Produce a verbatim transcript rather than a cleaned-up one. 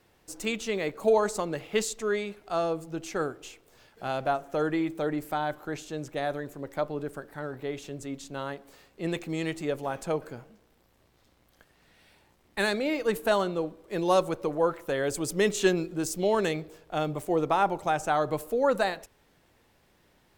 teaching a course on the history of the church. Uh, about thirty, thirty-five Christians gathering from a couple of different congregations each night in the community of Lautoka. And I immediately fell in, the, in love with the work there. As was mentioned this morning um, before the Bible class hour, before that,